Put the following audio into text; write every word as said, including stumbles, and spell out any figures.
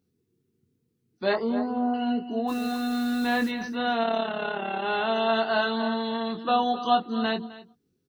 فإن كن نساء فوق اثنتين